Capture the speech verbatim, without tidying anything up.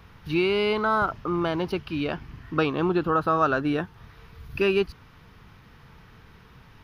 ये ना मैंने चेक किया है, भाई ने मुझे थोड़ा सा हवाला दिया कि ये